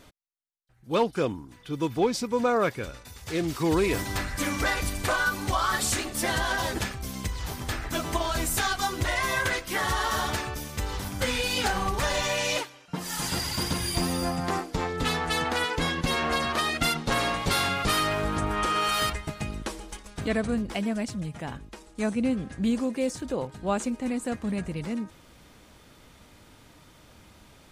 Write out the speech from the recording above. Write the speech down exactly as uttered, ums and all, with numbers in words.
Welcome to the Voice of America in Korean. Direct from Washington, the Voice of America, V O A. 여러분 안녕하십니까? 여기는 미국의 수도 워싱턴에서 보내드리는